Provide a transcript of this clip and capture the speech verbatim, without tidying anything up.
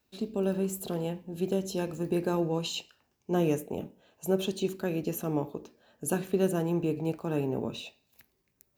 Jeśli po lewej stronie widać, jak wybiega łoś na jezdnię. Z naprzeciwka jedzie samochód. Za chwilę za nim biegnie kolejny łoś.